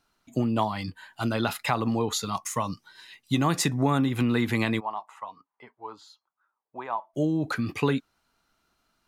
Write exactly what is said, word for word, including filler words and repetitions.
or nine, and they left Callum Wilson up front. United weren't even leaving anyone up front. It was, we are all complete